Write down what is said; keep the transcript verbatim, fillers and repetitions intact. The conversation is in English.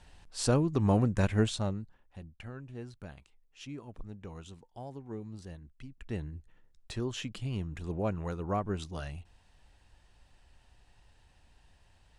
So the moment that her son had turned his back, she opened the doors of all the rooms and peeped in, till she came to the one where the robbers lay.